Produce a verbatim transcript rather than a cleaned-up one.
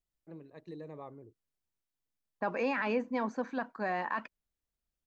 من الاكل اللي انا بعمله. طب ايه عايزني اوصف لك آه، اكل